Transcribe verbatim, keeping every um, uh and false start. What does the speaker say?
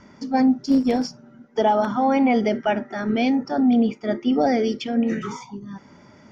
Banquillos trabajó en el departamento administrativo de dicha universidad.